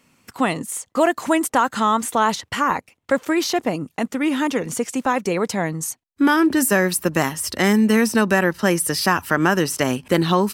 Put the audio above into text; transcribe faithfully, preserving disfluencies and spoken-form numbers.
Quince. Go to quince.com slash pack for free shipping and three sixty-five day returns. Mom deserves the best, and there's no better place to shop for Mother's Day than Whole